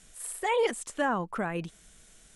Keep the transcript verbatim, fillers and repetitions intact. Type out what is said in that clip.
sayest thou? cried he.